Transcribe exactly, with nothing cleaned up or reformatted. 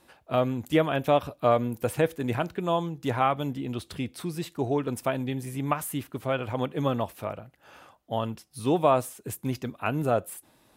Ähm, die haben einfach ähm, das Heft in die Hand genommen, die haben die Industrie zu sich geholt, und zwar indem sie sie massiv gefördert haben und immer noch fördern. Und sowas ist nicht im Ansatz